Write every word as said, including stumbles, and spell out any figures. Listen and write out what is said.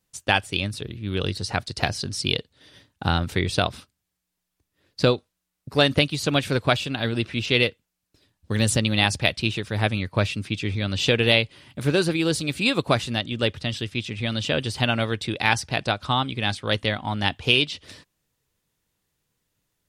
that's the answer. You really just have to test and see it um, for yourself. So, Glenn, thank you so much for the question. I really appreciate it. We're going to send you an Ask Pat t-shirt for having your question featured here on the show today. And for those of you listening, if you have a question that you'd like potentially featured here on the show, just head on over to ask pat dot com. You can ask right there on that page.